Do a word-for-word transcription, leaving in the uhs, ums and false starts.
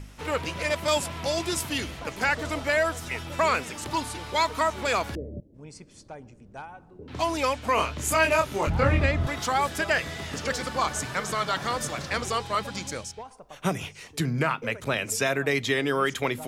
Of the N F L's oldest feud, the Packers and Bears in Prime's exclusive wildcard playoff game. O município está endividado. Only on Prime. Sign up for a thirty-day free trial today. Restrictions apply. See Amazon dot com slash Amazon Prime for details. Honey, do not make plans Saturday, January twenty-fourth.